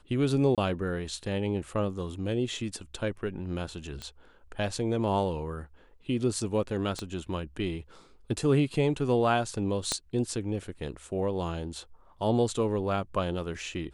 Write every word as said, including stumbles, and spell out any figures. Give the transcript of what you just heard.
He was in the library, standing in front of those many sheets of typewritten messages, passing them all over, heedless of what their messages might be, until he came to the last and most insignificant four lines, almost overlapped by another sheet.